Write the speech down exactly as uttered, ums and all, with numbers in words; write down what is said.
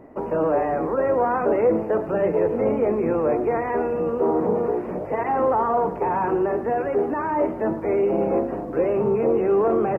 To everyone, it's a pleasure seeing you again. Hello, Canada, it's nice to be bringing you a message.